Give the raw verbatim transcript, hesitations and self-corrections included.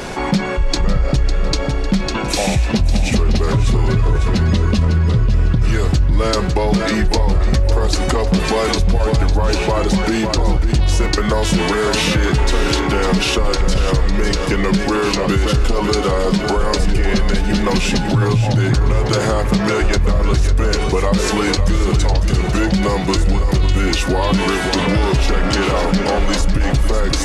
Lambo Evo, press a couple buttons, parked it right by the speedboat. Sipping on some rare shit, touchdown, Chi-Town, mink in the rear, bitch. Colored eyes, brown skin, and you know she real thick. Another half a million dollars spent, but I sleep good. Talking big numbers with the bitch while I rip the wood. Check it out, only speak facts.